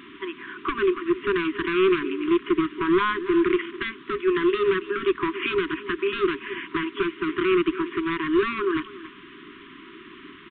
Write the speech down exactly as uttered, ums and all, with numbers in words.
come l'imposizione a Israele e alle milizie di Hezbollah del rispetto di una linea pluriconfine da stabilire, la richiesta a Israele di consegnare all'ONU la